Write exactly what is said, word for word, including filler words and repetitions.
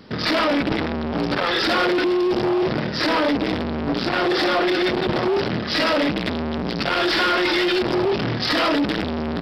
Sorry, sorry, sorry, sorry, sorry, sorry, sorry,